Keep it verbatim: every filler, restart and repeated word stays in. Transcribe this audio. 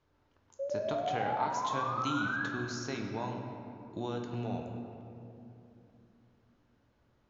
The doctor asked her leave to say one word more.